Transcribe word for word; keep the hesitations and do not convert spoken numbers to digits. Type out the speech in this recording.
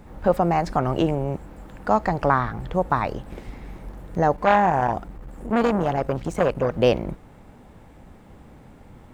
performance ของน้องอิงก็กลางๆทั่วไปแล้วก็ไม่ได้มีอะไรเป็นพิเศษโดดเด่น